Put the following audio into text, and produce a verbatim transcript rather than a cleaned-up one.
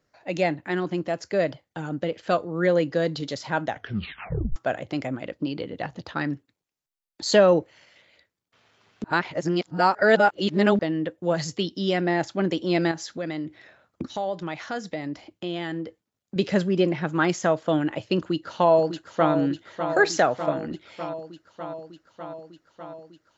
Again, I don't think that's good, um, but it felt really good to just have that control. But I think I might have needed it at the time. So, as the earth even opened was the E M S. One of the E M S women called my husband, and because we didn't have my cell phone, I think we called we from called, her call, cell phone. We called, we called, we called, we called, we called.